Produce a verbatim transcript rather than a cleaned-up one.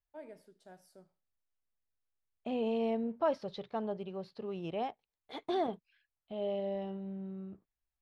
Poi che è successo? E poi sto cercando di ricostruire. Ehm,